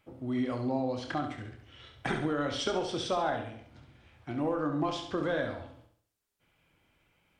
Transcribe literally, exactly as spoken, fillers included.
We are a lawless country. We're a civil society. An order must prevail.